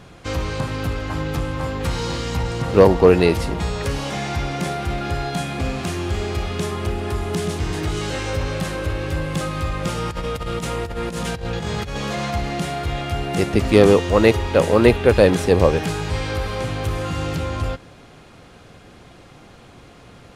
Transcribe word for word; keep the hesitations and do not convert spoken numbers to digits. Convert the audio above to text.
রং করে নিয়েছি। এতে কি হবে, অনেকটা অনেকটা টাইম সেভ হবে।